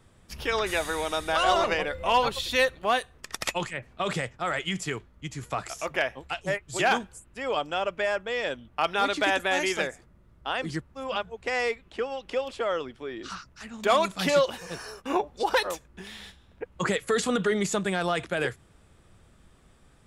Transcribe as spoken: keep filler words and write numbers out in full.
He's killing everyone on that oh! elevator. Oh shit! What? Okay, okay, all right, you two, you two fucks. Okay, uh, hey, what yeah, do? I'm not a bad man. I'm not Where'd a bad man either. I'm You're... blue. I'm okay. Kill, kill Charlie, please. I don't. Don't know kill. What? Okay, first one to bring me something I like better.